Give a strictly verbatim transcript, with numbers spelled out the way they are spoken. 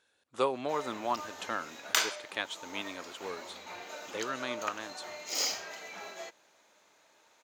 Though more than one had turned, as if to catch the meaning of his words, they remained unanswered.